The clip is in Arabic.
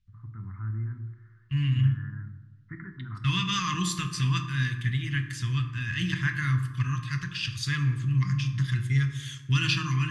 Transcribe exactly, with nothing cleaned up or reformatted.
اتخطى المرحله دي. امم فكره ان سواء بقى عروستك، سواء كاريرك، سواء اي حاجه في قرارات حياتك الشخصيه اللي المفروض ما حدش يتدخل فيها، ولا شرع ولا